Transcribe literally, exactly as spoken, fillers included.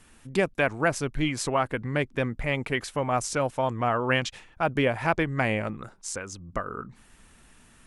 Get that recipe so I could make them pancakes for myself on my ranch. I'd be a happy man, says Bird.